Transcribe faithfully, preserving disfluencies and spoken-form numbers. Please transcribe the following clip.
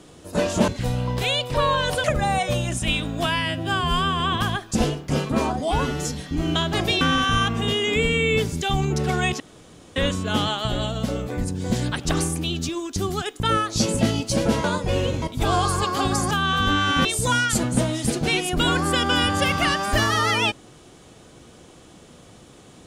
Because of crazy weather. Take a breath. What? Mother be ah, please don't criticize. I just need you to advise. She needs you running. You're supposed to be wise. Supposed to be this boat's about to capsize.